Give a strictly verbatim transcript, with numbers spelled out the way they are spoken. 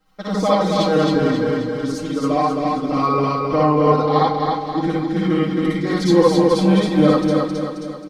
Exercise session. Just keep the lock, lock, download the app. You can, you can, you can get to us on social media.